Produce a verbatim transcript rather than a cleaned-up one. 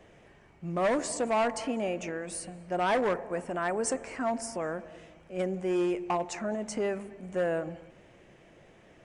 Most of our teenagers that I work with, and I was a counselor in the alternative, the